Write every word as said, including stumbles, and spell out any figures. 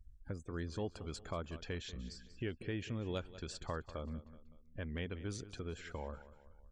As the result of his cogitations, he occasionally left Tistartan and made a visit to the shore.